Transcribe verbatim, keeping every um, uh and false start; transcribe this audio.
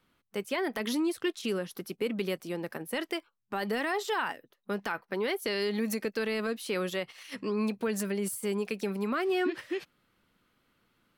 Татьяна также не исключила, что теперь билеты ее на концерты подорожают. Вот так, понимаете? Люди, которые вообще уже не пользовались никаким вниманием.